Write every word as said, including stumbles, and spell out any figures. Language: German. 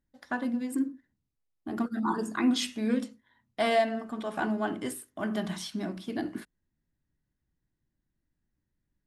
gerade gewesen. Dann kommt immer alles angespült. Ähm, kommt drauf an, wo man ist. Und dann dachte ich mir, okay, dann